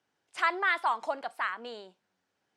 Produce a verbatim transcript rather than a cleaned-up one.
ฉันมาสองคนกับสามี